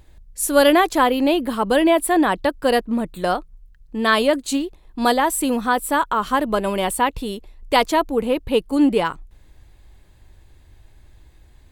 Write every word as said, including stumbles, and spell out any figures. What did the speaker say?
स्वर्णाचारीने घाबरण्याचं नाटक करत म्हटलं, नायकजी, मला सिंहाचा आहार बनवण्यासाठी त्याच्यापुढे फेकून द्या.